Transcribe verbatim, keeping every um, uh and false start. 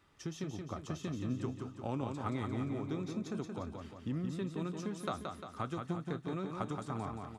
출신 국가, 출신 민족, 언어, 장애, 용모 등 신체 조건, 임신 또는 출산, 가족 형태 또는 가족 상황,